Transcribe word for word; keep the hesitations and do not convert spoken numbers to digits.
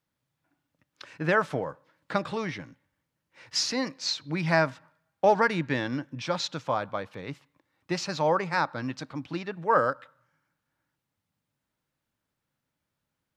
Therefore, conclusion, since we have already been justified by faith, this has already happened, it's a completed work,